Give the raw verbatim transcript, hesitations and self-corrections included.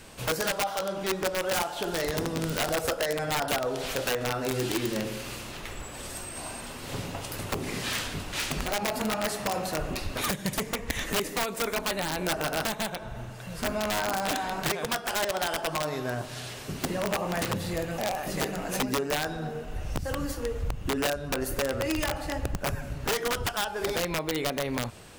Kasi napapanood ko yung gano'ng reaction eh, yung ano sa tenga nga daw, sa tenga ang init-init. Salamat sa mga sponsor. May sponsor ka pa niyan. Sa mga... Hindi, kumanta kayo, wala ka tama kanina. Hindi ako baka may ito siya ng... Si Julian. Sa Luis, wait. Julian Ballester. Naiiyak siya. Hindi, kumanta ka. Kantay mo, Billy, kantay mo.